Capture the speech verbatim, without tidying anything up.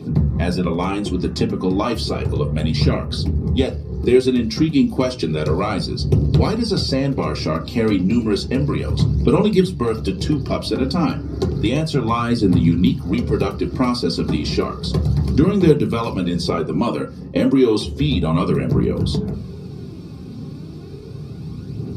as it aligns with the typical life cycle of many sharks. Yet, there's an intriguing question that arises. Why does a sandbar shark carry numerous embryos, but only gives birth to two pups at a time? The answer lies in the unique reproductive process of these sharks. During their development inside the mother, embryos feed on other embryos.